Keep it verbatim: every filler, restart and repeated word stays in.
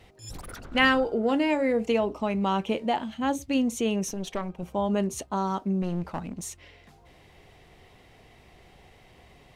Now, one area of the altcoin market that has been seeing some strong performance are meme coins.